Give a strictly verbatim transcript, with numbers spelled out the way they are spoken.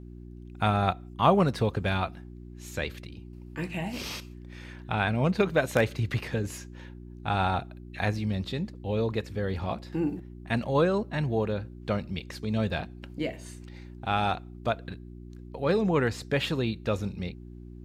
Uh, I want to talk about safety. Okay. Uh, and I want to talk about safety because, uh, as you mentioned, oil gets very hot. Mm. And oil and water don't mix. We know that. Yes. Uh, but oil and water especially doesn't mix.